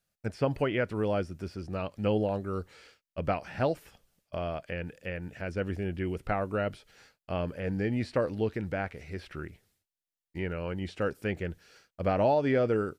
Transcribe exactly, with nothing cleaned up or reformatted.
At some point, you have to realize that this is not no longer about health uh, and and has everything to do with power grabs. Um, and then you start looking back at history, you know, and you start thinking about all the other